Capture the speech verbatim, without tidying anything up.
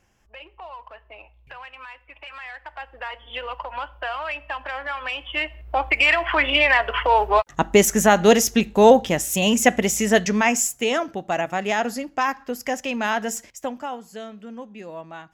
Bem pouco, assim. São animais que têm maior capacidade de locomoção, então provavelmente conseguiram fugir, né, do fogo. A pesquisadora explicou que a ciência precisa de mais tempo para avaliar os impactos que as queimadas estão causando no bioma.